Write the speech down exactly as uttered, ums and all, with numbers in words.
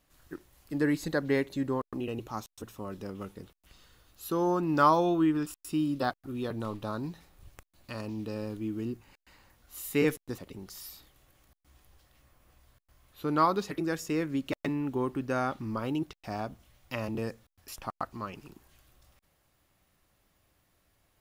in the recent updates you don't need any password for the worker. So now we will see that we are now done, and uh, we will save the settings. So now the settings are saved. We can go to the mining tab and uh, start mining.